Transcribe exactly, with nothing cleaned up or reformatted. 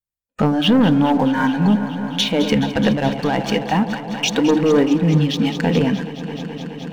Положила ногу на ногу, тщательно подобрав платье так, чтобы было видно нижнее колено.